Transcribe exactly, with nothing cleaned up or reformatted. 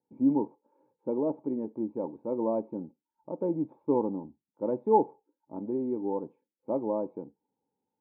Ефимов: согласен принять присягу? Согласен. Отойдите в сторону. Карасев Андрей Егорыч: согласен.